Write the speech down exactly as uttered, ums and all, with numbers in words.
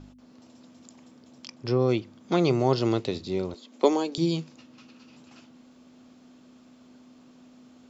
джой мы не можем это сделать помоги